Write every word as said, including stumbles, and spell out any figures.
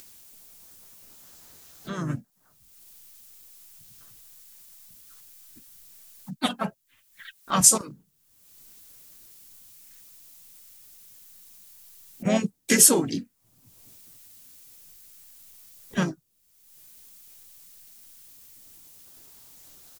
うん。あ、そう。モンテソーリ。うん。